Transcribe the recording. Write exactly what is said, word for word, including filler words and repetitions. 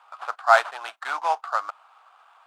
Surprisingly, Google promotes